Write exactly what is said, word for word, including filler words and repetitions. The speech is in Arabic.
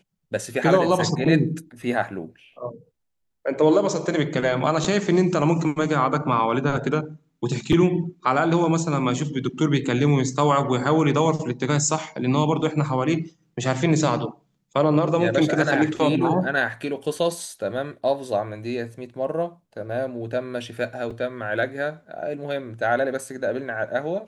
بس في كده حالات والله بسطتني. اتسجلت فيها حلول. آه. انت والله بسطتني بالكلام. انا شايف ان انت، انا ممكن ما اجي اقعدك مع والدها كده وتحكي له، على الاقل هو مثلا لما يشوف الدكتور بيكلمه يستوعب ويحاول يدور في الاتجاه الصح، لان هو برضو احنا حواليه مش عارفين نساعده. فانا النهارده يا ممكن باشا كده انا اخليك تقعد هحكي له، معاه. انا هحكي له قصص تمام افظع من ديت مية مره تمام، وتم شفائها وتم علاجها. المهم تعالى لي بس كده قابلني على القهوه